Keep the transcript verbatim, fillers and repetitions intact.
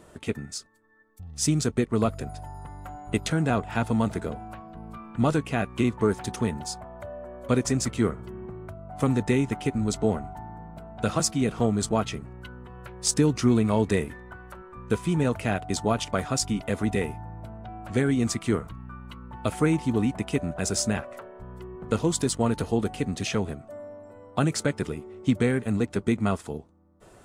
kittens. Seems a bit reluctant. It turned out half a month ago. Mother cat gave birth to twins. But it's insecure. From the day the kitten was born. The husky at home is watching. Still drooling all day. The female cat is watched by husky every day. Very insecure. Afraid he will eat the kitten as a snack. The hostess wanted to hold a kitten to show him. Unexpectedly, he bared and licked a big mouthful.